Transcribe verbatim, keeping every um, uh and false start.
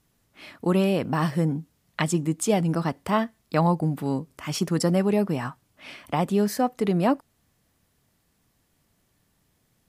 올해 마흔, 아직 늦지 않은 것 같아 영어 공부 다시 도전해보려고요. 라디오 수업 들으며